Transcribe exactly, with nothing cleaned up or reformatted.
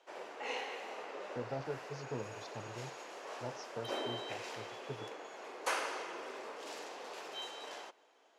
For better physical understanding, let's first recap the activity.